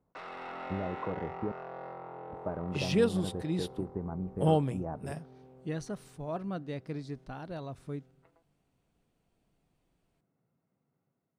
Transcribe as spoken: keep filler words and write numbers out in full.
Jesus Cristo, homem, né? E essa forma de acreditar, ela foi